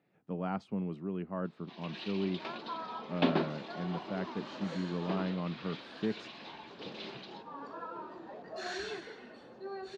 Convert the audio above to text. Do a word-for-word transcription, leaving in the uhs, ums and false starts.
The last one was really hard for on Philly, uh, and the fact that she'd be relying on her fixed